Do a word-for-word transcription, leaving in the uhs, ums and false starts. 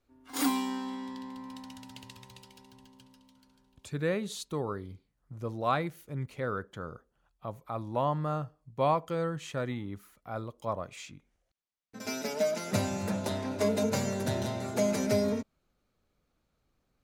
Today's story, The Life and Character of Allama Baqir Sharif Al-Qurashi.